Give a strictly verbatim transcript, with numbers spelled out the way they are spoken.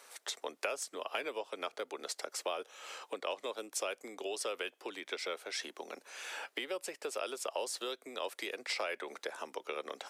Und das nur eine Woche nach der Bundestagswahl und auch noch in Zeiten großer weltpolitischer Verschiebungen. Wie wird sich das alles auswirken auf die Entscheidung der Hamburgerinnen und